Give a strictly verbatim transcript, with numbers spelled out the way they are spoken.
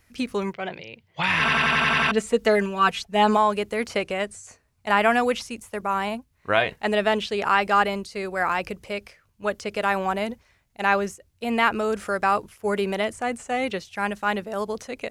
people in front of me. Wow. I just sit there and watch them all get their tickets, and I don't know which seats they're buying. Right. And then eventually I got into where I could pick what ticket I wanted, and I was in that mode for about forty minutes, I'd say, just trying to find available tickets.